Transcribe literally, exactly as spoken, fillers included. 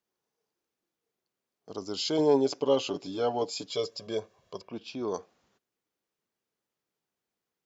разрешения не спрашивают я вот сейчас тебе подключила